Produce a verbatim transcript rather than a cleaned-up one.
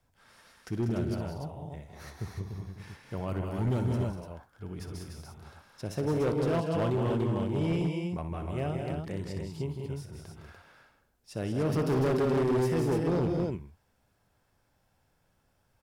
들으면서 네. 영화를 보면서 그러고 있었습니다. 자, 세 곡이었죠. 머니 머니 머니, 맘마미아, 댄스 댄스였습니다. 자, 이어서 들려드릴 세 곡은